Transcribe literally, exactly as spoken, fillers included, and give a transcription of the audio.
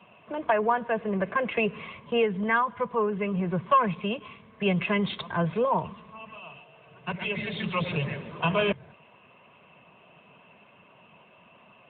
by one person in the country, he is now proposing his authority be entrenched as law.